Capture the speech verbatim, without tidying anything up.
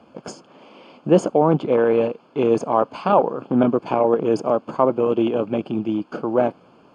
x. This orange area is our power. Remember, power is our probability of making the correct